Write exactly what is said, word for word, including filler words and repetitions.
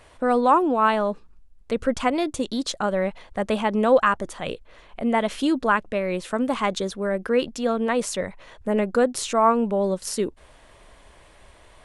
For a long while, they pretended to each other that they had no appetite, and that a few blackberries from the hedges were a great deal nicer than a good strong bowl of soup.